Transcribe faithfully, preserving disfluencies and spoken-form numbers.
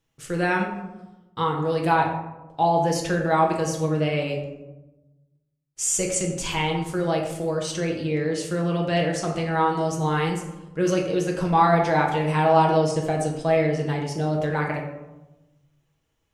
for them. Um, really got all this turned around because what were they, six and ten for like four straight years for a little bit or something around those lines. But it was like, it was the Kamara draft and it had a lot of those defensive players, and I just know that they're not going to